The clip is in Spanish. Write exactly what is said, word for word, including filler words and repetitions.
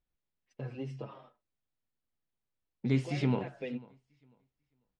¿Estás listo? ¿Cuál es Listísimo. la pel-